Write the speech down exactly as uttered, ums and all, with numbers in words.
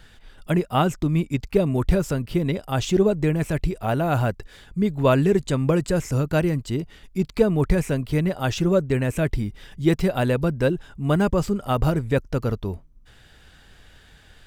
आणि आज तुम्ही इतक्या मोठ्या संख्येने आशीर्वाद देण्यासाठी आला आहात, मी ग्वाल्हेर चंबळच्या सहकार्यांचे इतक्या मोठ्या संख्येने आशीर्वाद देण्यासाठी येथे आल्याबद्दल मनापासून आभार व्यक्त करतो.